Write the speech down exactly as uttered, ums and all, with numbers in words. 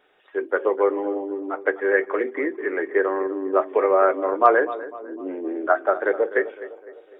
Se empezó con una especie de colitis y le hicieron las pruebas normales hasta tres veces